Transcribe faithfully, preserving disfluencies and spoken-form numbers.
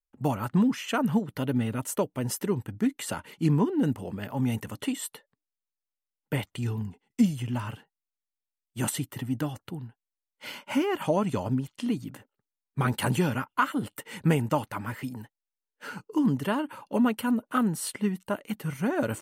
Bara att morsan hotade med att stoppa en strumpbyxa i munnen på mig om jag inte var tyst. Bert Ljung ylar. Jag sitter vid datorn. Här har jag mitt liv. Man kan göra allt med en datamaskin. Undrar om man kan ansluta ett rör